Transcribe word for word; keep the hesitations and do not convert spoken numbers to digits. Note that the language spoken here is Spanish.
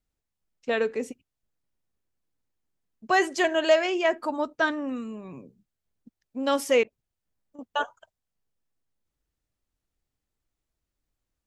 Claro que sí. Pues yo no le veía como tan, no sé, tan-